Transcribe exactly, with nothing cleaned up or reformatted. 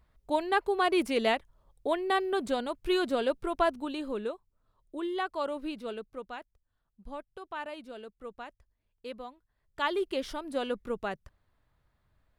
কন্যাকুমারী জেলার অন্যান্য জনপ্রিয় জলপ্রপাতগুলি হল উল্লাকরভি জলপ্রপাত, ভট্টপারাই জলপ্রপাত এবং কালীকেশম জলপ্রপাত।